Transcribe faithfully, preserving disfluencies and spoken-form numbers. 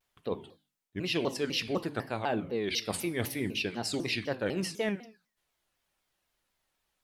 למי שרוצה לשבות את הקהל בשקפים יפים שנעשו בשיטת האינסטנט,